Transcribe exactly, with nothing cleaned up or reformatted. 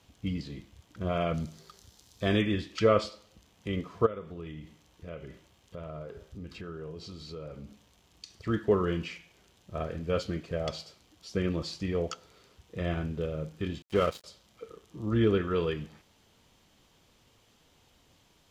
easy. Um, and it is just incredibly heavy uh, material. This is um, three quarter inch uh, investment cast stainless steel, and uh, it is just really, really